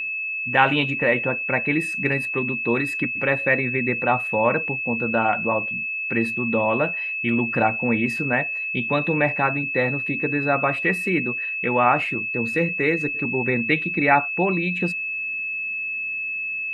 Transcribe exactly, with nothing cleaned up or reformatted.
dar linha de crédito para aqueles grandes produtores que preferem vender para fora por conta da, do alto preço do dólar e lucrar com isso, né? Enquanto o mercado interno fica desabastecido. Eu acho, tenho certeza que o governo tem que criar políticas